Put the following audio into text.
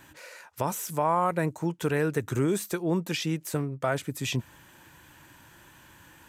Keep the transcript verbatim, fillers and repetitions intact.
Was war denn kulturell der größte Unterschied zum Beispiel zwischen